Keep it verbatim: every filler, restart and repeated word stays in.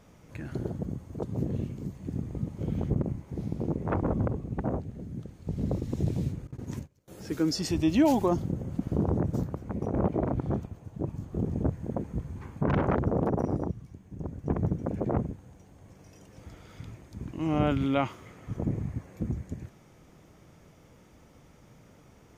क्या c'est comme si c'était dur ou quoi? Voilà.